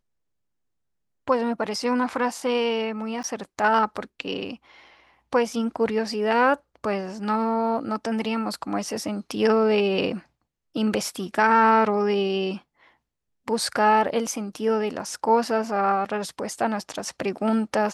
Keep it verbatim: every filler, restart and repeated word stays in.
Pues me parece una frase muy acertada porque pues sin curiosidad pues no, no tendríamos como ese sentido de investigar o de buscar el sentido de las cosas, a respuesta a nuestras preguntas.